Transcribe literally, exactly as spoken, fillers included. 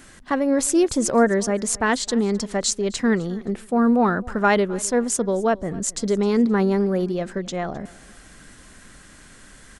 Having received his orders, I dispatched a man to fetch the attorney, and four more, provided with serviceable weapons, to demand my young lady of her jailer.